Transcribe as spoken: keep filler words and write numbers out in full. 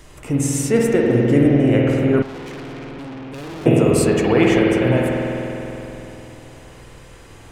consistently given me a clear of those situations, and I've